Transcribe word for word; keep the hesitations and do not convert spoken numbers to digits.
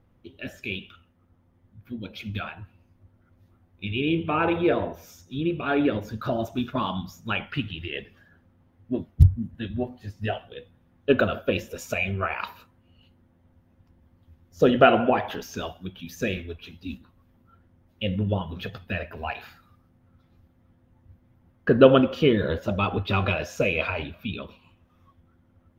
escape for what you've done. And anybody else, anybody else who caused me problems like Piggy did, will, the wolf just dealt with, they're gonna face the same wrath. So you better watch yourself, what you say, what you do, and move on with your pathetic life. Because no one cares about what y'all gotta say or how you feel.